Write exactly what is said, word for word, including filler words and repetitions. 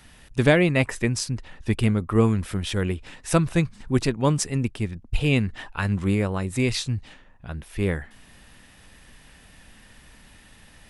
The very next instant there came a groan from Shirley, something which at once indicated pain and realization and fear.